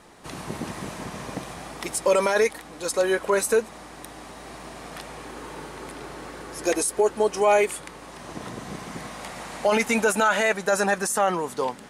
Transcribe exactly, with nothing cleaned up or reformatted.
It's automatic, just like requested. It's got the sport mode drive. Only thing does not have, it doesn't have the sunroof though.